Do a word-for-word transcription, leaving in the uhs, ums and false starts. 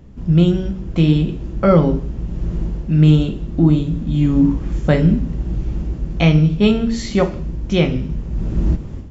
Minh tế Earl mê uy yu phấn and hinh siok tiền